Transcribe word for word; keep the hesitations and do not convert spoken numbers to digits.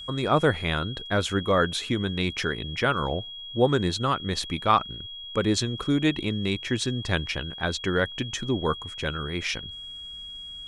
On the other hand, as regards human nature in general, woman is not misbegotten, but is included in nature's intention as directed to the work of generation.